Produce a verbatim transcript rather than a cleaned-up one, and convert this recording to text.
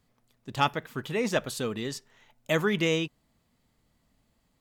The topic for today's episode is everyday